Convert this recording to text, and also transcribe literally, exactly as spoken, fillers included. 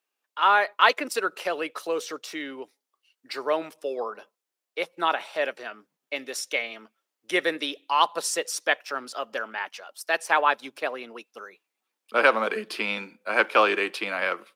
I I consider Kelly closer to Jerome Ford, if not ahead of him in this game, given the opposite spectrums of their matchups. That's how I view Kelly in week three. I have him at eighteen. I have Kelly at eighteen. I have